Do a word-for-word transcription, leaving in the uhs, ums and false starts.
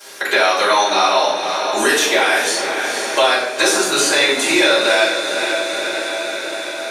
Out, they're all not all rich guys, but this is the same Tia that